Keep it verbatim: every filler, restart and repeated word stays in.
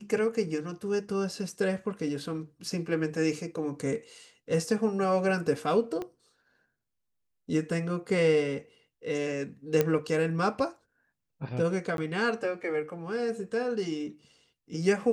creo que yo no tuve todo ese estrés porque yo son, simplemente dije como que este es un nuevo Grand Theft Auto, yo tengo que eh, desbloquear el mapa, Ajá. tengo que caminar, tengo que ver cómo es y tal, y, y yo he